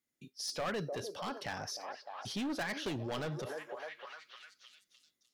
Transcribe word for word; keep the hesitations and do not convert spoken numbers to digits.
started this podcast, he was actually one of the